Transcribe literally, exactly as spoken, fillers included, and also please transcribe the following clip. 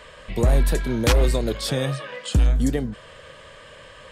Blame, take the nails on the chin. You didn't